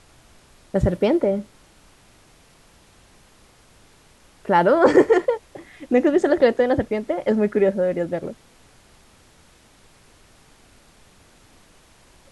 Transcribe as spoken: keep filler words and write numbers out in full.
La serpiente. Claro. ¿Nunca has visto el esqueleto de una serpiente? Es muy curioso, deberías verlo.